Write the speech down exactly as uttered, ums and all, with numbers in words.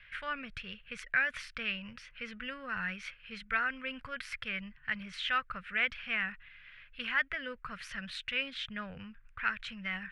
deformity, his earth stains, his blue eyes, his brown wrinkled skin, and his shock of red hair, he had the look of some strange gnome crouching there.